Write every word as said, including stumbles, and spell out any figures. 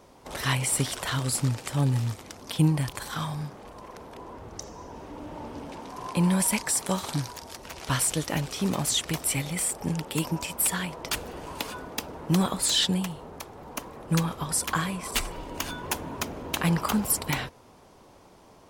dreißigtausend Tonnen Kindertraum. In nur sechs Wochen bastelt ein Team aus Spezialisten gegen die Zeit. Nur aus Schnee, nur aus Eis. Ein Kunstwerk.